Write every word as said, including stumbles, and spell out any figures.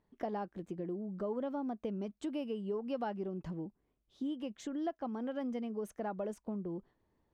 ಕಲಾಕೃತಿಗಳು ಗೌರವ ಮತ್ತೆ ಮೆಚ್ಚುಗೆಗೆ ಯೋಗ್ಯವಾಗಿರುವಂಥವು. ಹೀಗೆ ಕ್ಷುಲ್ಲಕ ಮನರಂಜನೆಗೋಸ್ಕರ ಬಳಸ್ಕೊಂಡು